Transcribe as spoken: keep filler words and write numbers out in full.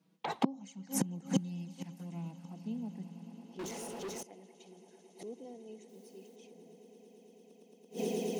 дутуу хошуулсан мөрхний чадвараар холын одоо хэрэгс хэрэгс санагч зөөдний ертөнцийн